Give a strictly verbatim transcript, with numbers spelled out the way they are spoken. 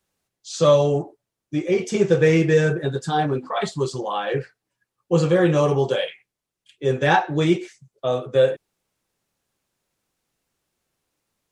So the eighteenth of Abib, in the time when Christ was alive, was a very notable day. In that week, uh, the